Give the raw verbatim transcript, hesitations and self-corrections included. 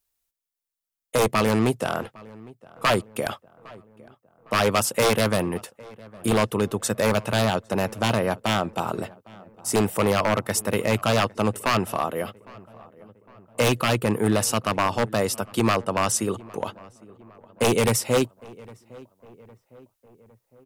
Ei paljon mitään. Kaikkea. Taivas ei revennyt. Ilotulitukset eivät räjäyttäneet värejä pään päälle. Sinfoniaorkesteri ei kajauttanut fanfaaria. Ei kaiken ylle satavaa hopeista kimaltavaa silppua. Ei edes hei...